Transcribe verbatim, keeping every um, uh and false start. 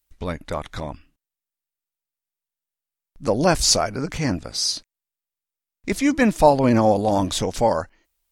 blank dot com. The left side of the canvas. If you've been following all along so far,